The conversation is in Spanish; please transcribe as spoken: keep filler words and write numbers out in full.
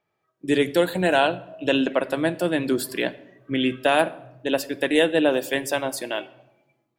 Director General del Departamento de Industria Militar de la Secretaría de la Defensa Nacional.